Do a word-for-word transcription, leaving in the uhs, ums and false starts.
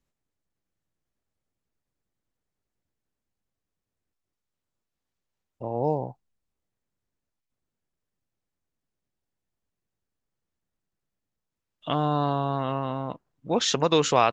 哦，嗯，我什么都刷，